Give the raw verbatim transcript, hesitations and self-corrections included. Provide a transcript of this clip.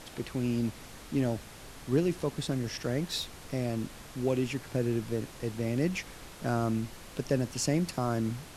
between, you know, really focus on your strengths and what is your competitive advantage, um, but then at the same time,